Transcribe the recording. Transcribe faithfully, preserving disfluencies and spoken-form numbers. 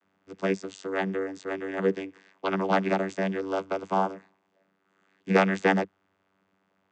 The place of surrender and surrendering everything. Well, number one, you gotta understand you're loved by the Father. You gotta understand that